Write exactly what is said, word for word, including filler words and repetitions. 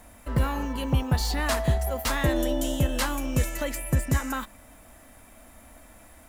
Don't give me my shine, so fine, leave me alone. This place is not my